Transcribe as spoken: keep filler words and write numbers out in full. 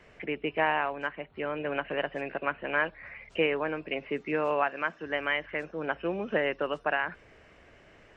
crítica a una gestión de una federación internacional que, bueno, en principio, además su lema es Genus Sumus, eh, todos para